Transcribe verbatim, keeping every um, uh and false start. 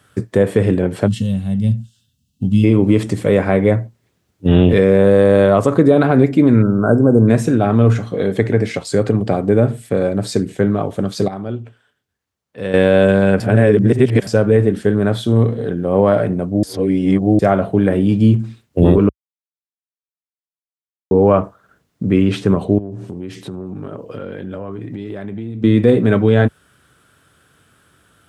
التافه اللي ما بيفهمش اي حاجه وبي وبيفتي في اي حاجه. امم. آه، اعتقد يعني حنكي من اجمد الناس اللي عملوا شخ... فكره الشخصيات المتعدده في نفس الفيلم او في نفس العمل. آه، فانا بدايه نفسها بدايه الفيلم نفسه اللي هو ان ابوه يجيبه على اخوه اللي هيجي امم. ويقول له هو بيشتم اخوه وبيشتم آه، اللي هو بي... بي- يعني بي- بيضايق من ابوه يعني.